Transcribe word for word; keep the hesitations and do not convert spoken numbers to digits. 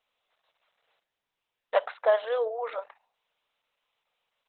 Так скажи ужин.